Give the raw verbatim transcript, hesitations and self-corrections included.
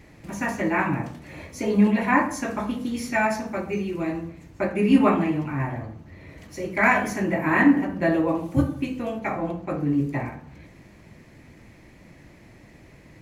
Masasalamat sa inyong lahat sa pakikisa sa pagdiriwang, pagdiriwang ngayong araw. Sa ika-isandaan at dalawamput pitong taong paggunita.